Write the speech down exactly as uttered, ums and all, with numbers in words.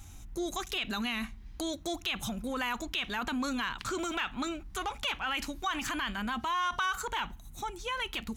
กูก็เก็บแล้วไงกูกูเก็บของกูแล้วกูเก็บแล้วแต่มึงอ่ะคือมึงแบบมึงจะต้องเก็บอะไรทุกวันขนาดนั้นนะบ้าป้าคือแบบคนที่อะไรเก็บทุก